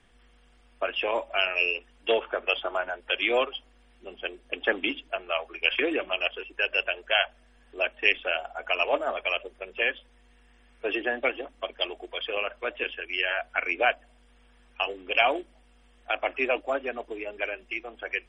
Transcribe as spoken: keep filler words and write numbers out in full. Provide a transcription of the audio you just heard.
Per això, els dos caps de setmana anteriors doncs ens hem vist amb l'obligació i amb la necessitat de tancar l'accés a Calabona, a la Cala Sant Francesc, precisament per això, perquè l'ocupació de les platges s'havia arribat a un grau a partir del qual ja no podien garantir doncs, aquest